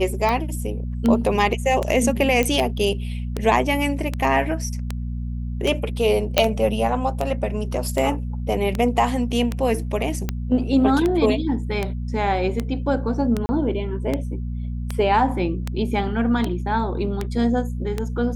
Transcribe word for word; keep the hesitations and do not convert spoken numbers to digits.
arriesgarse o tomar eso, eso que le decía, que rayan entre carros, sí, porque en, en teoría la moto le permite a usted tener ventaja en tiempo, es por eso. Y no porque deberían puede... ser, o sea, ese tipo de cosas no deberían hacerse, se hacen y se han normalizado, y muchas de esas, de esas cosas